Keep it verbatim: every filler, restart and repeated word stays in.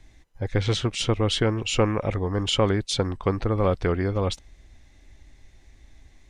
Aquestes observacions són arguments sòlids en contra de la teoria de l'estat.